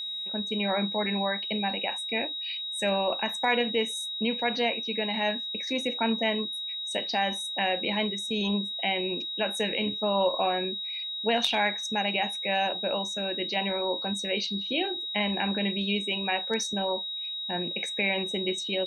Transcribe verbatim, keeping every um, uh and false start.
continue our important work in Madagascar. So as part of this new project, you're going to have exclusive content such as uh, behind the scenes and lots of info on whale sharks, Madagascar, but also the general conservation field. And I'm going to be using my personal um, experience in this field